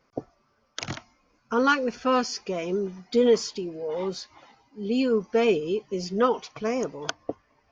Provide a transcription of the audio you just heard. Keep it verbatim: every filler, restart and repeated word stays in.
Unlike the first game, Dynasty Wars, Liu Bei is not playable.